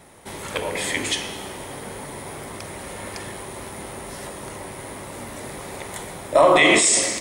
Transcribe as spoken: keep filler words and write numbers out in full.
about future. Nowadays,